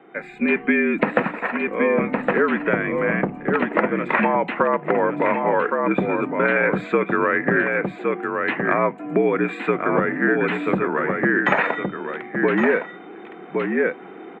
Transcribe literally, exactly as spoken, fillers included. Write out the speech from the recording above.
Snippets, snippets, uh, everything, man. Everything. Been a small prop bar by heart. This is a bad sucker right here. Bad sucker right here. Ah, boy, this sucker right here. This sucker right here. Sucker right here. But yeah, but yeah.